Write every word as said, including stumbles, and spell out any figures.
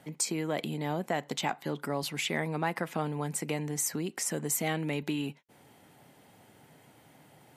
to let you know that the Chatfield girls were sharing a microphone once again this week, so the sound may be